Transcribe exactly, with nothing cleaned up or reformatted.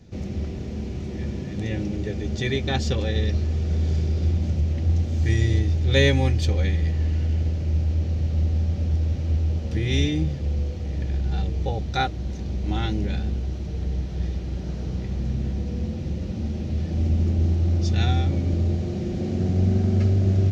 Ini yang menjadi ciri khas soe di lemon soe bi alpukat mangga. Sam